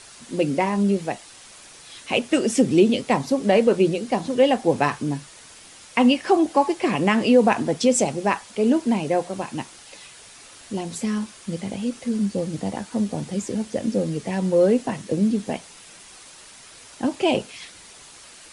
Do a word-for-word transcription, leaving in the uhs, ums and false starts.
mình đang như vậy. Hãy tự xử lý những cảm xúc đấy, bởi vì những cảm xúc đấy là của bạn mà. Anh ấy không có cái khả năng yêu bạn và chia sẻ với bạn cái lúc này đâu các bạn ạ. Làm sao? Người ta đã hết thương rồi, người ta đã không còn thấy sự hấp dẫn rồi, người ta mới phản ứng như vậy. Ok.